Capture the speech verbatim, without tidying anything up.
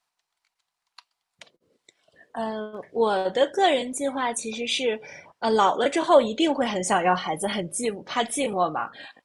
呃，我的个人计划其实是，呃，老了之后一定会很想要孩子，很寂寞，怕寂寞嘛。